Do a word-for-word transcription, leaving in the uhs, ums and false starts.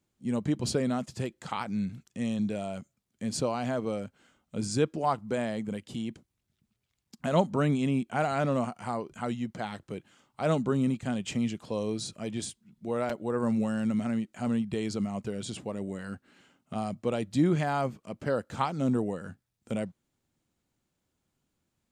you know, people say not to take cotton, and uh, and so I have a, a Ziploc bag that I keep. I don't bring any, I don't, I don't know how, how you pack, but I don't bring any kind of change of clothes. I just, where I, whatever I'm wearing, no matter how many days I'm out there, that's just what I wear. Uh, but I do have a pair of cotton underwear that I